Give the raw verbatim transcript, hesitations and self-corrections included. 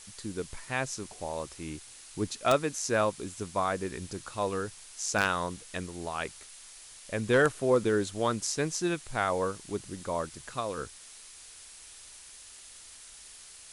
to the passive quality, which of itself is divided into color, sound, and the like. And therefore there is one sensitive power with regard to color.